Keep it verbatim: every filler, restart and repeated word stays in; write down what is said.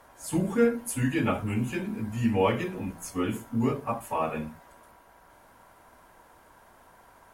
Suche Züge nach München, die morgen um zwölf Uhr abfahren.